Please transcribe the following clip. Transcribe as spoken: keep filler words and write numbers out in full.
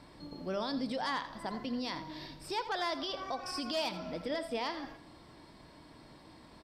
Golongan tujuh A sampingnya. Siapa lagi? Oksigen. Udah jelas ya.